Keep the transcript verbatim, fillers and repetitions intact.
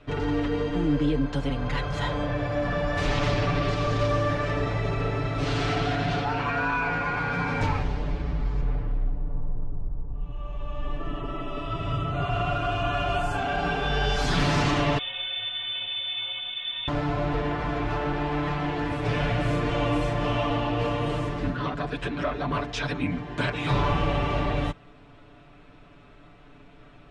Un viento de venganza. Nada detendrá la marcha de mi imperio.